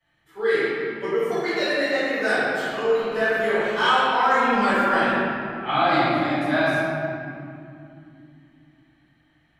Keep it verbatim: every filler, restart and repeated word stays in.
Great. But before we get into any of that Tony DeVito, how are you, my friend? I am fantastic.